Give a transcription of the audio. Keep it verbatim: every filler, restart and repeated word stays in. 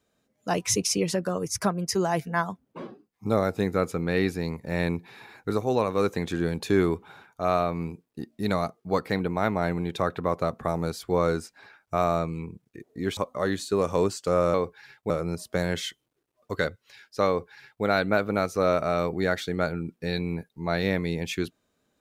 like six years ago. It's coming to life now. No, I think that's amazing. And there's a whole lot of other things you're doing too. Um, you know, what came to my mind when you talked about that promise was, um, you're, are you still a host, uh, in the Spanish? Okay. So when I met Vanessa, uh, we actually met in, in Miami, and she was